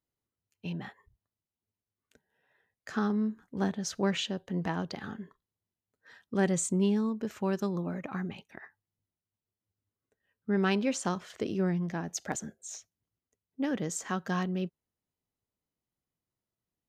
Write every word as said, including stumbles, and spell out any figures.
Amen. Come, let us worship and bow down. Let us kneel before the Lord our Maker. Remind yourself that you are in God's presence. Notice how God may